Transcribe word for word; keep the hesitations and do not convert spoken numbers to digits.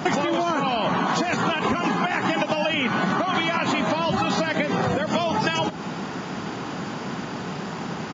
sixty-one. Chestnut comes back into the lead. Kobayashi falls to second. They're both now.